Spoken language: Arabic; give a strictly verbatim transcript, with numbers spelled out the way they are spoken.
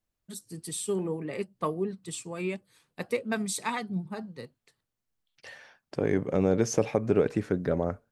فرصة الشغل ولقيت طولت شوية، هتبقى مش قاعد مهدد. طيب انا لسه لحد دلوقتي في الجامعة،